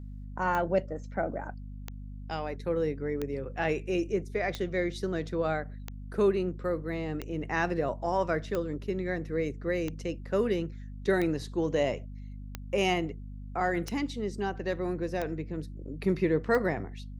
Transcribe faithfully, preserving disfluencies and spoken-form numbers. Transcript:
uh, with this program. Oh, I totally agree with you. I it, it's actually very similar to our coding program in Avondale. All of our children, kindergarten through eighth grade, take coding during the school day. And our intention is not that everyone goes out and becomes computer programmers.